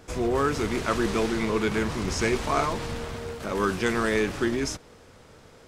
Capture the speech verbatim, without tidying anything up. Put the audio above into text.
floors of every building loaded in from the save file that were generated previous.